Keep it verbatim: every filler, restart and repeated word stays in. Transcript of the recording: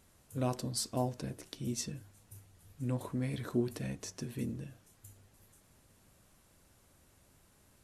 Laat ons altijd kiezen nog meer goedheid te vinden.